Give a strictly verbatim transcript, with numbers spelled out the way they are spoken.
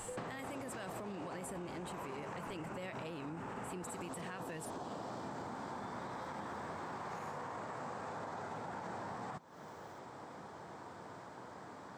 And I think as well, from what they said in the interview, I think their aim seems to be to have those